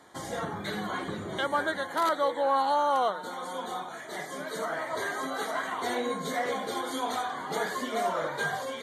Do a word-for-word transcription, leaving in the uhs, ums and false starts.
And my nigga Congo going hard.